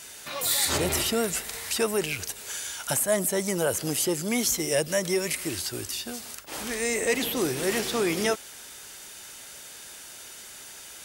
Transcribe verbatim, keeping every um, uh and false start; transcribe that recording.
Это все, все вырежут. Останется один раз. Мы все вместе, и одна девочка рисует. Все. Рисуй, рисуй.